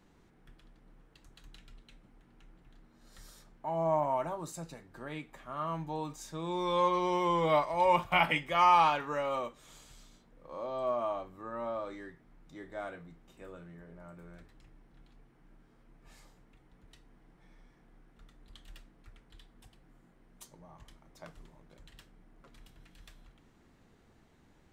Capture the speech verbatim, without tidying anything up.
Oh, that was such a great combo too. Oh my god, bro. Oh, bro, you're you're gotta be killing me right now, dude. Oh wow, I typed the wrong thing.